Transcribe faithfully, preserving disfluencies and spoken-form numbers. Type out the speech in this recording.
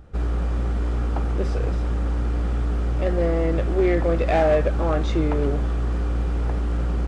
This is. And then we're going to add onto